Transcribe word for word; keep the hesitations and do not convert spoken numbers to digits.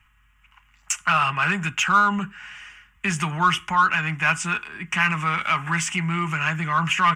Um, I think the term is the worst part. I think that's a kind of a, a risky move, and I think Armstrong